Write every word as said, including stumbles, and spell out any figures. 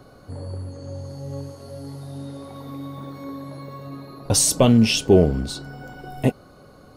A sponge spawns.